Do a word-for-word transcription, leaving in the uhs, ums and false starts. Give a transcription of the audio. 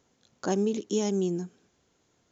камиль и амина